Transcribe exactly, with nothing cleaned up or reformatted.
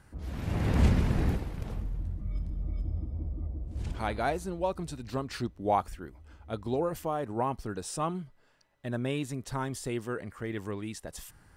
Hi guys, and welcome to the Drum Troop walkthrough, a glorified rompler to some, an amazing time saver and creative release that's